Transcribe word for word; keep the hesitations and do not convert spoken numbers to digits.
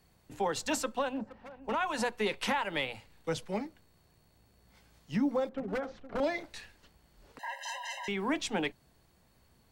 Force discipline. When I was at the academy. West Point? You went to West Point? The Richmond